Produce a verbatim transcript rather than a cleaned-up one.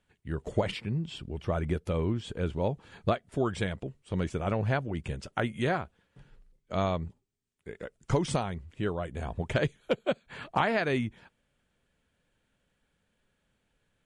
your questions. We'll try to get those as well. Like, for example, somebody said, I don't have weekends. I Yeah. Um, cosign here right now, okay? I had a